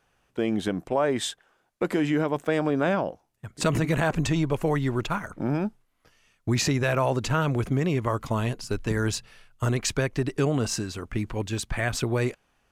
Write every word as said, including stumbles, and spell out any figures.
things in place because you have a family now. Something can happen to you before you retire. Mm-hmm. We see that all the time with many of our clients, that there's unexpected illnesses or people just pass away